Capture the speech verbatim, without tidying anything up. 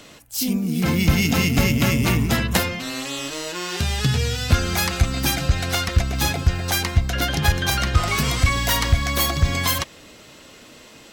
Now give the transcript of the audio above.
心意。